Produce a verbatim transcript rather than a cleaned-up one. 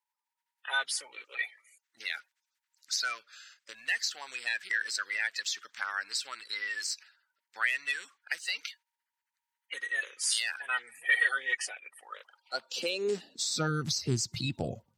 Absolutely. Yeah. So the next one we have here is a reactive superpower, and this one is brand new, I think. It is. Yeah. And I'm very excited for it. A king serves his people.